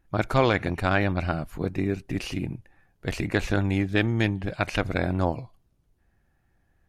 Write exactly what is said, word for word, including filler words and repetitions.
Mae'r coleg yn cau am yr haf wedi'r dydd Llun, felly gallwn ni ddim mynd â'r llyfrau yn ôl.